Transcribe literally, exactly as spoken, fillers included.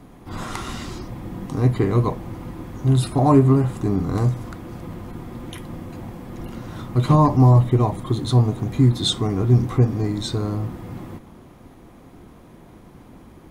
Okay, I've got, there's five left in there. I can't mark it off because it's on the computer screen. I didn't print these uh,